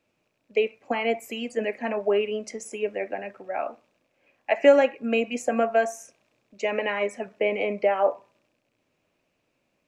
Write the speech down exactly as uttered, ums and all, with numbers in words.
they've planted seeds and they're kind of waiting to see if they're going to grow. I feel like maybe some of us Geminis have been in doubt